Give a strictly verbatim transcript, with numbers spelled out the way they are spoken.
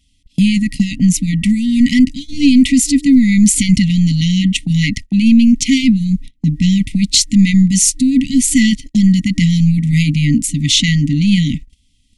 Here the curtains were drawn, and all the interest of the room centred on the large white gleaming table about which the members stood or sat under the downward radiance of a chandelier.